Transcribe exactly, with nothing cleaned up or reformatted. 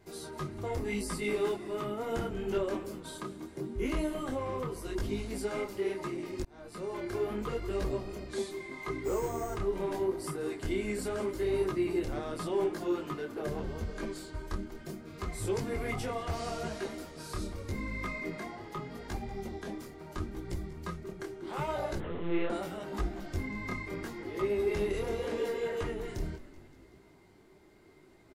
Always the open doors. He holds the keys of David, has opened the doors. The one who holds the keys of David has opened the doors. So we rejoice. Hallelujah. Yeah.